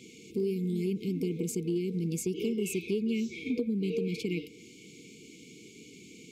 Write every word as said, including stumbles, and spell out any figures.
yang lain agar bersedia menyisihkan rezekinya untuk membantu masyarakat.